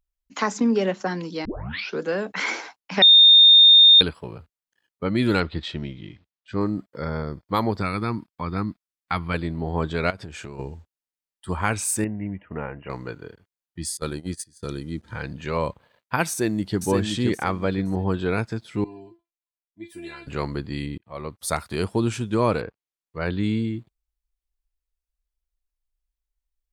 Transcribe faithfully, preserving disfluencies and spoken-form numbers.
تصمیم گرفتم دیگه شده. خیلی خوبه و میدونم که چی میگی، چون من معتقدم آدم اولین مهاجرتشو تو هر سنی میتونه انجام بده. بیست سالگی، سی سالگی، پنجاه، هر سنی که باشی سنی که اولین مهاجرتت رو میتونی انجام بدی. حالا سختی‌های خودشو داره ولی